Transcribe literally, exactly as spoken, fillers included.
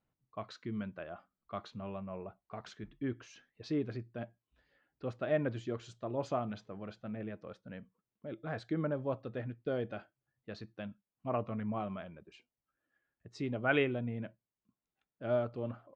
kaksikymmentä ja kaksi nolla nolla kaksikymmentäyksi. Ja siitä sitten tuosta ennätysjuoksusta Lausannesta vuodesta neljätoista, niin lähes kymmenen vuotta tehnyt töitä ja sitten maratonin maailmanennätys. Et siinä välillä niin ää, tuon